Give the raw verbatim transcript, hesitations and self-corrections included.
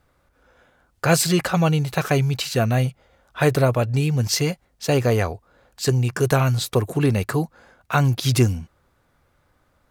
गाज्रि खामानिनि थाखाय मिथिजानाय हायद्राबादनि मोनसे जायगायाव जोंनि गोदान स्ट'र खुलिनायखौ आं गिदों।